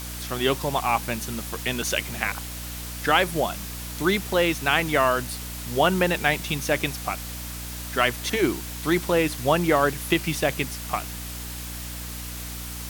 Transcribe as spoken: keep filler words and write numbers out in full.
from the Oklahoma offense in the in the second half. Drive one, three plays, nine yards, one minute, nineteen seconds, punt. Drive two, three plays, one yard, fifty seconds, punt.